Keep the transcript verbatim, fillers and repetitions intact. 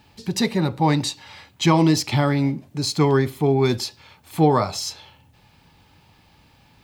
this particular point, John is carrying the story forward for us.